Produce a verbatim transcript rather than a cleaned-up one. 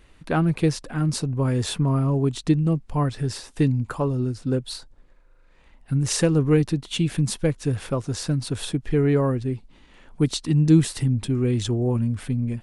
The anarchist answered by a smile which did not part his thin, colourless lips, and the celebrated chief inspector felt a sense of superiority which induced him to raise a warning finger.